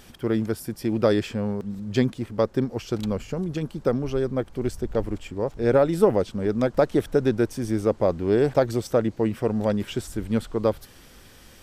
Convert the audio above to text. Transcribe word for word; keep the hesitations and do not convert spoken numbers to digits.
które inwestycje udaje się dzięki chyba tym oszczędnościom i dzięki temu, że jednak turystyka wróciła, realizować. No jednak takie wtedy decyzje zapadły, tak zostali poinformowani wszyscy wnioskodawcy.